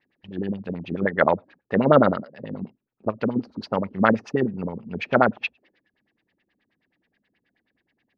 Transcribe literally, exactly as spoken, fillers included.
Entendi, entendi, legal. Tem uma eh, estava tendo uma discussão aqui mais cedo no no chat